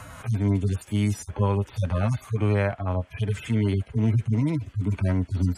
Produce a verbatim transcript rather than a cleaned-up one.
Zemědělství se to třeba shoduje, ale především je, jak může to měnit podnikání tuzemských